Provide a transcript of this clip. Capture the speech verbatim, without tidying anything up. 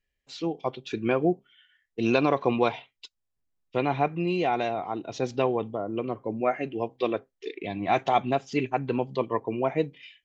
نفسه حاطط في دماغه اللي انا رقم واحد. فانا هبني على على الاساس دوت بقى اللي انا رقم واحد، وهفضل أت... يعني اتعب نفسي لحد ما افضل رقم واحد